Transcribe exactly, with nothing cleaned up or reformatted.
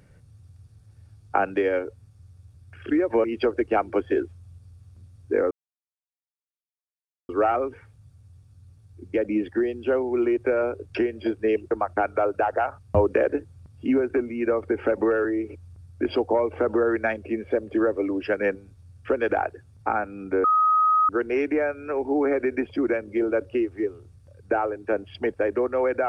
And there are three of us each of the campuses. There's Ralph Geddes Granger, who later changed his name to McCandle Dagger, now dead. He was the leader of the February, the so-called February nineteen seventy revolution in Trinidad. And uh, Grenadian who headed the student guild at K-Ville, Darlington Smith. I don't know whether